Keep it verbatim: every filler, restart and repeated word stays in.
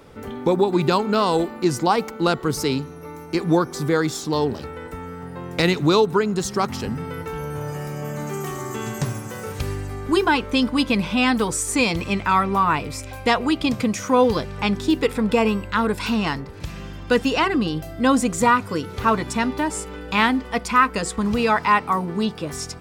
But what we don't know is, like leprosy, it works very slowly, and it will bring destruction. We might think we can handle sin in our lives, that we can control it and keep it from getting out of hand. But the enemy knows exactly how to tempt us and attack us when we are at our weakest.